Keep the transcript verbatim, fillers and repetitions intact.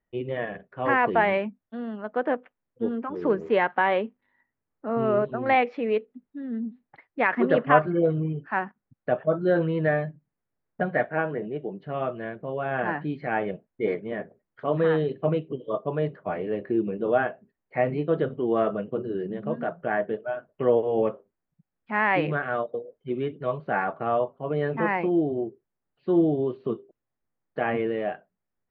นี่เนี่ยเข้าฆ่าไป สิงอืมแล้วก็จะอืโอ้โหมต้องสูญเสียไปเอออืมอืมต้องแลกชีวิตอืมอยากให้พูดแต่พล็อมีภาคตเรื่องนี้ค่ะแต่พล็อตเรื่องนี้นะตั้งแต่ภาคหนึ่งนี่ผมชอบนะเพราะว่าพี่ค่ะชายอย่างเจดเนี่ยเขาไม่ค่ะเขาไม่กลัวเขาไม่ถอยเลยคือเหมือนกับว่าแทนที่เขาจะกลัวเหมือนคนอื่นเนี่ยเขาอืมกลับกลายเป็นว่าโกรธใช่ที่มาเอาชีวิตน้องสาวเขาเพราะไม่งั้นใช่เขาสู้สู้สุดใจเลยอ่ะ